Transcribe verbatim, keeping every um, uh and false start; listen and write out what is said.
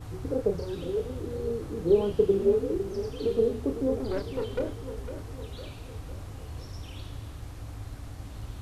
Fique para comprar um livro e, e ver mais sobre ele e depois a gente continua a conversa.